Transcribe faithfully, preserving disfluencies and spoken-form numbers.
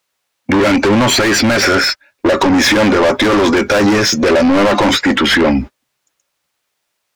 Durante unos seis meses, la comisión debatió los detalles de la nueva Constitución.